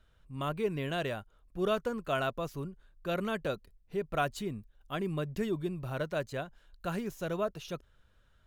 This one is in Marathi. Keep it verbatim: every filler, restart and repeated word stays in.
मागे नेणाऱ्या पुरातन काळापासून कर्नाटक हे प्राचीन आणि मध्ययुगीन भारताच्या काही सर्वात शक्